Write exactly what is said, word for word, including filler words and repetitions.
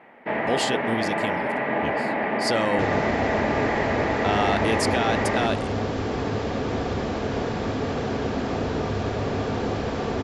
bullshit movies that came after. Yes. So uh, it's got. Uh,